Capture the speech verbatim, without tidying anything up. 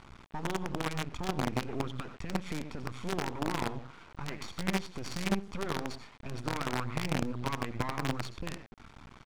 Although the boy had told me that it was but ten feet to the floor below, I experienced the same thrills as though I were hanging above a bottomless pit.